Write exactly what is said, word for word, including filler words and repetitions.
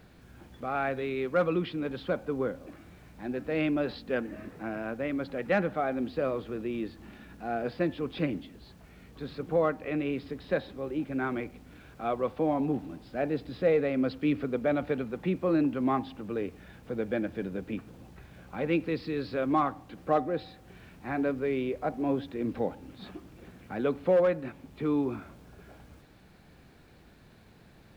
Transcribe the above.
by the revolution that has swept the world, and that they must, um, uh, they must identify themselves with these uh, essential changes to support any successful economic uh, reform movements. That is to say, they must be for the benefit of the people and demonstrably for the benefit of the people. I think this is uh, marked progress and of the utmost importance. I look forward to